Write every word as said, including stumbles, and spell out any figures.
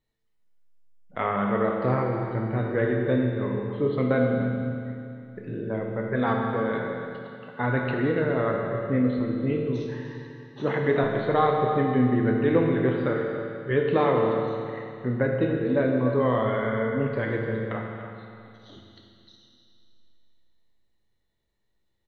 آه جربتها واستمتعت بيها جدا، وخصوصا بقى إن لما بنلعب آه، أعداد كبيرة، آه، اتنين قصاد اتنين، والواحد بيتعب بسرعة، فاتنين بي- بيبدلهم، اللي بيخسر بيطلع وبنبدل. لا الموضوع آه، ممتع جدا بصراحة.